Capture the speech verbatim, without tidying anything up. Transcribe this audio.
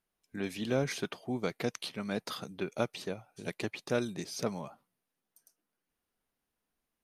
Le village se trouve à quatre kilomètres de Apia, la capitale des Samoa.